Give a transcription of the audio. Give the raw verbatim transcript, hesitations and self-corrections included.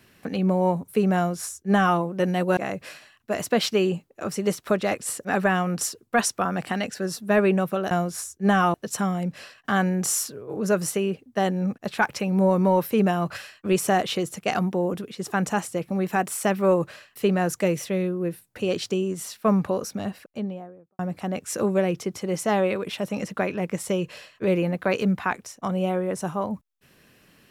Definitely more females now than there were ago. But especially, obviously, this project around breast biomechanics was very novel now at the time, and was obviously then attracting more and more female researchers to get on board, which is fantastic. And we've had several females go through with PhDs from Portsmouth in the area of biomechanics, all related to this area, which I think is a great legacy, really, and a great impact on the area as a whole.